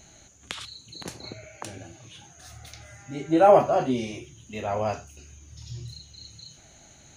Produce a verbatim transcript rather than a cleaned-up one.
Di, dirawat, oh di dirawat.